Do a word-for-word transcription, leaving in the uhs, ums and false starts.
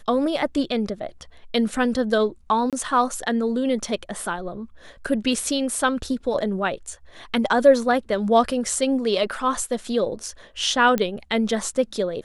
Only at the end of it, in front of the almshouse and the lunatic asylum, could be seen some people in white, and others like them walking singly across the fields, shouting and gesticulating.